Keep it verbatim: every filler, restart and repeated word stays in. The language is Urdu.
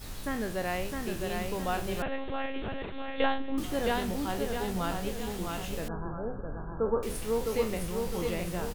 نظر آئے نظر آئے کو مارنے والے مخالف کو مارنے کی کوشش کر رہا ہے تو وہ اسٹروک سے محروم ہو جائے گا۔